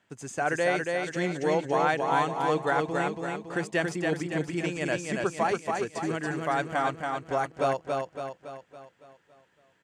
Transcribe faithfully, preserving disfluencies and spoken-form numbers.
It's a Saturday, Saturday streamed worldwide on Flow Grappling. Grappling. Chris Dempsey will be competing in a super fight. It's a two hundred five pound black belt.